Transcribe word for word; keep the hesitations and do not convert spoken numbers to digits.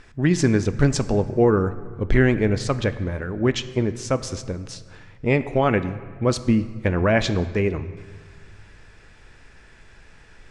Reason is a principle of order appearing in a subject matter which, in its subsistence and quantity, must be an irrational datum.